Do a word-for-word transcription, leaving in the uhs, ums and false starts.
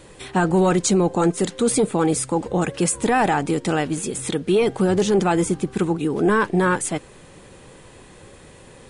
Govorit ćemo o koncertu Simfonijskog orkestra Radio televizije Srbije koji je održan dvadeset prvog juna na Svetom